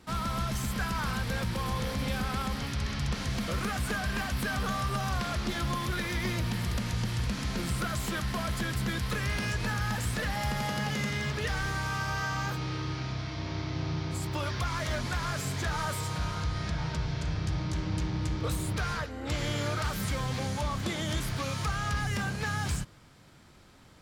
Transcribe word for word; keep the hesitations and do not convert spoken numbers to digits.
Стане полум'ям, розгоряться голодні вуглі, зашепочуть вітри наше ім'я. Спливає наш час, останній раз в цьому вогні.